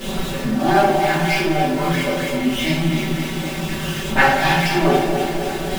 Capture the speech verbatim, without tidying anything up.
more actual worship from the King, by actual